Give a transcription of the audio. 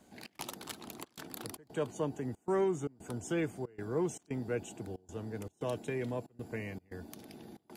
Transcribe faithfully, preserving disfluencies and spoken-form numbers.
I picked up something frozen from Safeway, roasting vegetables. I'm going to saute them up in the pan here.